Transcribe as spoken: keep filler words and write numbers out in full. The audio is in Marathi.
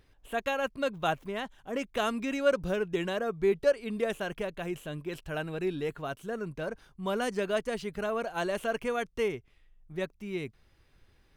सकारात्मक बातम्या आणि कामगिरीवर भर देणाऱ्या बेटर इंडियासारख्या काही संकेतस्थळांवरील लेख वाचल्यानंतर मला जगाच्या शिखरावर आल्यासारखे वाटते. व्यक्ती एक